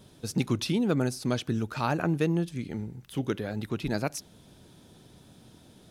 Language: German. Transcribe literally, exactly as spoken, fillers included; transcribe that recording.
Das Nikotin, wenn man es zum Beispiel lokal anwendet, wie im Zuge der Nikotinersatz,